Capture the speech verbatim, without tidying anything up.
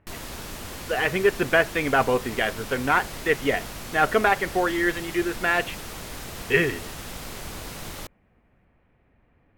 I think that's the best thing about both these guys, is they're not stiff yet. Now, come back in four years and you do this match. Ew.